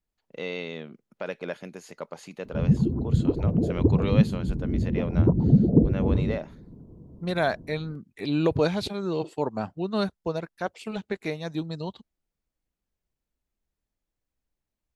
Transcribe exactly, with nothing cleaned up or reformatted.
eh, para que la gente se capacite a través de sus cursos, ¿no? Se me ocurrió eso, eso también sería una, una buena idea. Mira, en- lo puedes hacer de dos formas. Uno es poner cápsulas pequeñas de un minuto